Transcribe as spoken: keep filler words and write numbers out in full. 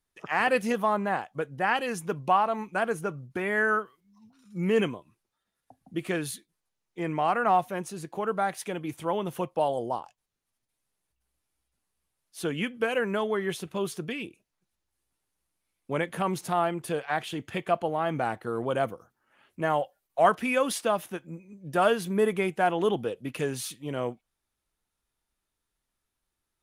additive on that, but that is the bottom. That is the bare minimum, because in modern offenses, the quarterback's going to be throwing the football a lot. So you better know where you're supposed to be when it comes time to actually pick up a linebacker or whatever. Now, R P O stuff that does mitigate that a little bit, because, you know,